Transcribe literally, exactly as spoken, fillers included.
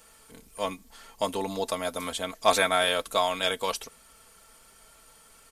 on, on tullut muutamia tämmöisiä asianajia, jotka on erikoistunut